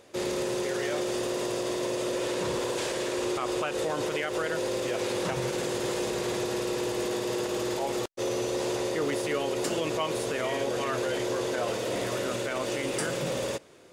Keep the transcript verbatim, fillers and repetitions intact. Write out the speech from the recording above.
area. Uh, platform for the operator? Yeah. yeah. All, here we see all the coolant pumps. They all are ready for a pallet change. Pallet change here.